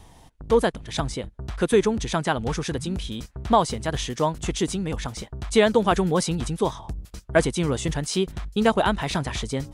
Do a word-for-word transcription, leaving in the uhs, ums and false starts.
都在等着上线，可最终只上架了魔术师的金皮，冒险家的时装却至今没有上线。既然动画中模型已经做好，而且进入了宣传期，应该会安排上架时间。